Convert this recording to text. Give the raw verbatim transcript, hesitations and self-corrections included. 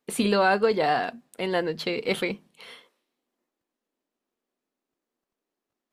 Si lo hago ya en la noche, F.